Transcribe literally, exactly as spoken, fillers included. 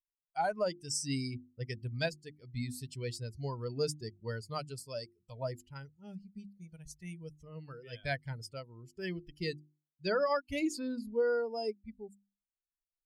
I'd like to see like a domestic abuse situation that's more realistic, where it's not just like the lifetime, oh, he beats me, but I stay with him, or yeah. like that kind of stuff, or stay with the kids. There are cases where like people